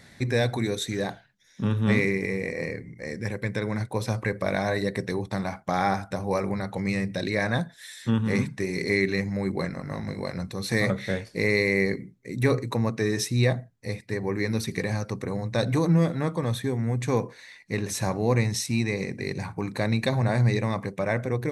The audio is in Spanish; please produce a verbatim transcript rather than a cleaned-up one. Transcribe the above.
y te da curiosidad. Ujú. Eh, eh, de repente algunas cosas preparar, ya que te gustan las pastas o alguna comida italiana, Ujú. este, él es muy bueno, ¿no? Muy bueno. Entonces, Ok. eh, yo, como te decía, este, volviendo si querés a tu pregunta, yo no, no he conocido mucho el sabor en sí de, de las volcánicas, una vez me dieron a preparar, pero creo